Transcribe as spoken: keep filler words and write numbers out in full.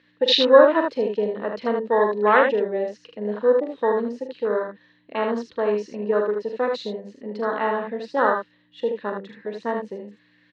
but she would have taken a tenfold larger risk in the hope of holding secure Anna's place in Gilbert's affections until Anna herself should come to her senses.